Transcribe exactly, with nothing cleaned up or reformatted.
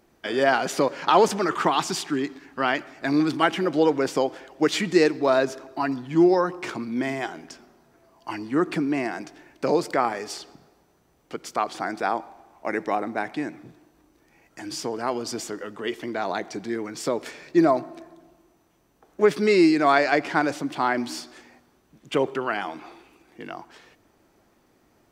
Yeah, so I was going to cross the street, right? And when it was my turn to blow the whistle, what you did was on your command, on your command, those guys put stop signs out or they brought them back in. And so that was just a, a great thing that I like to do. And so, you know, with me, you know, I, I kind of sometimes joked around, you know.